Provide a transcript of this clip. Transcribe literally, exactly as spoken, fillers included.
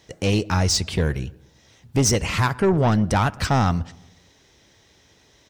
A I security. Visit hacker one dot com